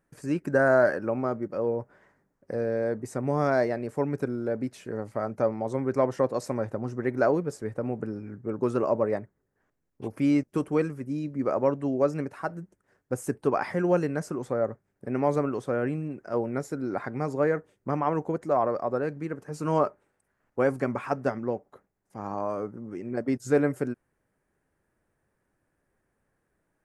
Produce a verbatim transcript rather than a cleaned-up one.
فيزيك ده اللي هم بيبقوا آه، بيسموها يعني فورمة البيتش، فانت معظمهم بيطلعوا بالشوط اصلا ما يهتموش بالرجل قوي، بس بيهتموا بال- بالجزء الابر يعني. وفي ميتين واتناشر دي بيبقى برضو وزن متحدد، بس بتبقى حلوة للناس القصيرة، لان معظم القصيرين او الناس اللي حجمها صغير مهما عملوا كتلة عر- عضلية كبيرة بتحس ان هو واقف جنب حد عملاق، ف إن بيتظلم في ال...